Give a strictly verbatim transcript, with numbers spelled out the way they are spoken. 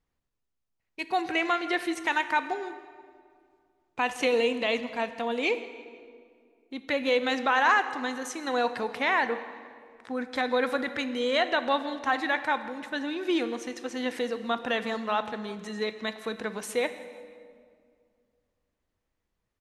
E comprei uma mídia física na Kabum. Parcelei em dez no cartão ali e peguei mais barato, mas assim, não é o que eu quero, porque agora eu vou depender da boa vontade da Kabum de fazer o envio. Não sei se você já fez alguma pré-venda lá pra me dizer como é que foi pra você.